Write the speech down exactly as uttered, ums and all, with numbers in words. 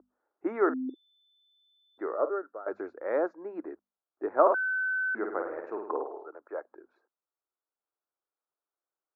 He or your other advisors as needed to help your financial goals and objectives.